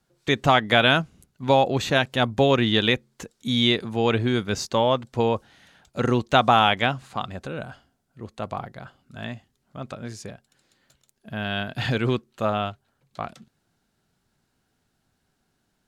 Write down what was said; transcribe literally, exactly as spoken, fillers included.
taggare var och käka borgerligt i vår huvudstad på Rutabaga. Fan heter det det? Rutabaga. Nej, vänta, nu ska vi se. Eh, Ruta...